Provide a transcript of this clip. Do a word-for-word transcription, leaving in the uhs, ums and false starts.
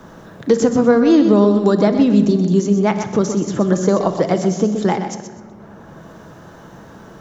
The temporary loan will then be redeemed using net proceeds from the sale of the existing flat.